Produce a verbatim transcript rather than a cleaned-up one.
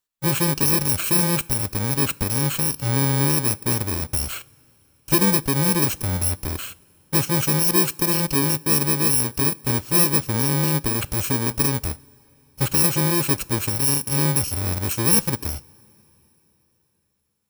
presentar razones para tener esperanza en un nuevo acuerdo de paz. Fueron detenidos los combates. Los funcionarios creen que un acuerdo de alto el fuego finalmente es posible pronto. Estados Unidos expulsará al embajador de Sudáfrica.